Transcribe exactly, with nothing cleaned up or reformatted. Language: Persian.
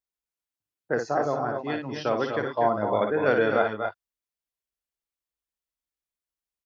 به سلامتی نوشابه که خانواده داره و